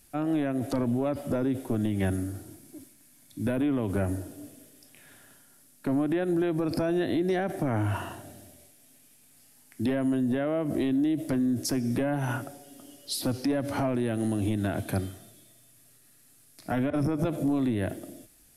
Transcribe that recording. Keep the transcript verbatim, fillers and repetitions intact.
yang terbuat dari kuningan, dari logam. Kemudian beliau bertanya, ini apa? Dia menjawab, ini pencegah setiap hal yang menghinakan, agar tetap mulia.